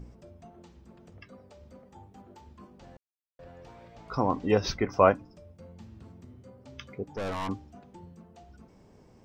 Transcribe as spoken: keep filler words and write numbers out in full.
Come on, yes, good fight. Get that on.